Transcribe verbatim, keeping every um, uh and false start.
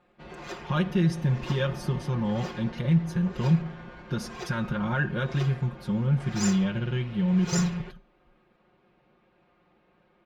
Heute ist Dampierre-sur-Salon ein Kleinzentrum, das zentral örtliche Funktionen für die nähere Region übernimmt.